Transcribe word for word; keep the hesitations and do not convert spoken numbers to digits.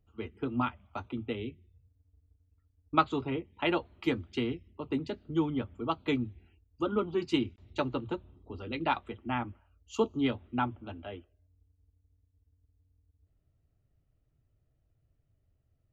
về thương mại và kinh tế. Mặc dù thế, thái độ kiềm chế có tính chất nhu nhược với Bắc Kinh vẫn luôn duy trì trong tâm thức của giới lãnh đạo Việt Nam suốt nhiều năm gần đây.